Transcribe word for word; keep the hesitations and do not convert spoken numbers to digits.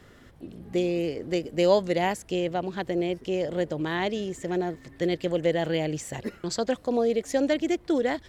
de, de, de obras que vamos a tener que retomar y se van a tener que volver a realizar. Nosotros como Dirección de Arquitectura